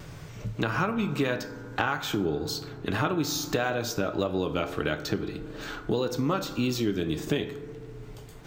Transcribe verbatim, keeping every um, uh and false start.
Now, how do we get actuals and how do we status that level of effort activity? Well, it's much easier than you think.